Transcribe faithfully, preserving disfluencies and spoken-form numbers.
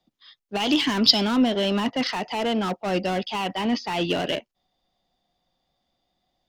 ولی همچنان به قیمت خطر ناپایدار کردن سیاره.